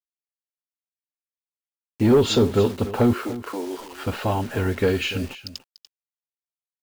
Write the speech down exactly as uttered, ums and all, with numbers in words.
He also built the Pofu Pool for farm irrigation.